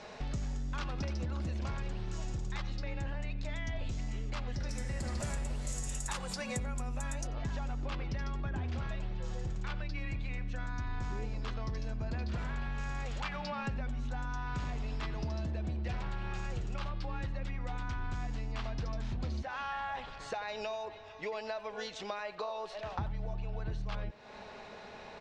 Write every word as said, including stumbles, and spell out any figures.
I'ma make it lose his mind. I just made a hundred K. It was quicker than a line. I was swinging from a vine. Tryna pull me down, but I climbed. I'ma get it, keep trying. There's no reason but a grind. We the ones that be sliding, they the ones that be dying. Know my boys that be riding, and my door's suicide. Side note, you will never reach my goals. I be walking with a slime.